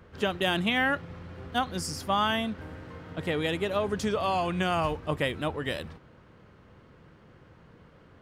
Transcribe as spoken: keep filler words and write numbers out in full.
Jump down here. Nope, this is fine. Okay, we got to get over to the... Oh, no. Okay, nope, we're good.